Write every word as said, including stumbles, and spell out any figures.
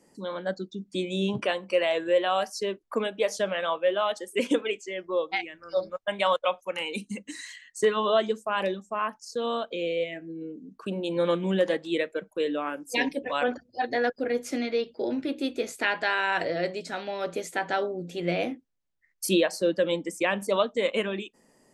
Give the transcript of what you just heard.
Mi ha mandato tutti i link, anche lei, veloce, come piace a me, no? Veloce, semplice, boh, via, non, non andiamo troppo nei... Se lo voglio fare lo faccio e quindi non ho nulla da dire per quello, anzi. E anche per guarda. quanto riguarda la correzione dei compiti, ti è stata, eh, diciamo, ti è stata utile? Sì, assolutamente sì, anzi a volte ero lì